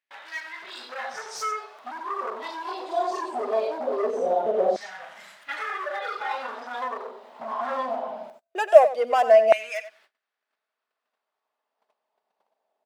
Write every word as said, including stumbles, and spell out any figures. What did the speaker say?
လွတ်တော်ပြင်ပနိုင်ငံရေး